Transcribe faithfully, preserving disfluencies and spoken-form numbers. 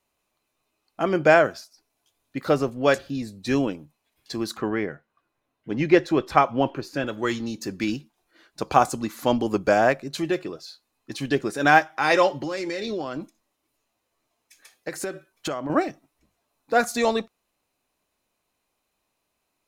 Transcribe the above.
I'm embarrassed because of what he's doing to his career. When you get to a top one percent of where you need to be to possibly fumble the bag, it's ridiculous. It's ridiculous. And I, I don't blame anyone except Ja Morant. That's the only